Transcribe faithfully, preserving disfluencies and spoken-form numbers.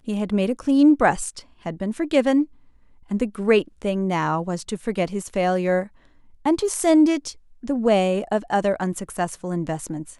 He had made a clean breast, had been forgiven, and the great thing now was to forget his failure and to send it the way of other unsuccessful investments.